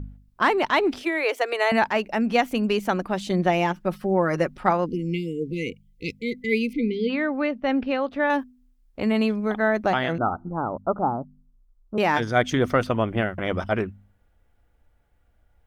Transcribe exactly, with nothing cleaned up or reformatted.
I'm I'm curious. I mean, I, I I'm guessing based on the questions I asked before that probably no. But are, are you familiar with M K Ultra in any regard? Like, I am not. No. Okay. Yeah. It's actually the first time I'm hearing about it.